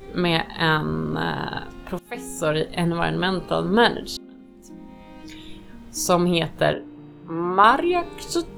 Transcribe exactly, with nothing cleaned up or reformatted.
med en professor i environmental management som heter Marja